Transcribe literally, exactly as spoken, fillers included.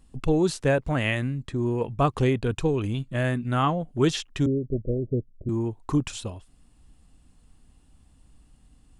proposed that plan to Barclay de Tolly and now wished to propose it to Kutuzov.